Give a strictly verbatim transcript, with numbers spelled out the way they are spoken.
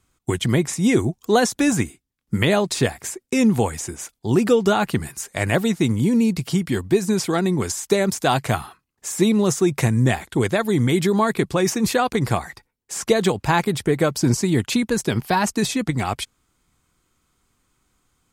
which makes you less busy. Mail checks, invoices, legal documents, and everything you need to keep your business running with Stamps dot com. Seamlessly connect with every major marketplace and shopping cart. Schedule package pickups and see your cheapest and fastest shipping options.